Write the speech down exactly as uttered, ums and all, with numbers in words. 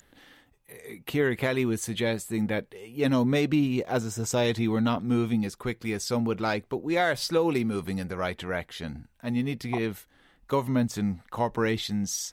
Ciara Kelly was suggesting that, you know, maybe as a society we're not moving as quickly as some would like, but we are slowly moving in the right direction. And you need to give governments and corporations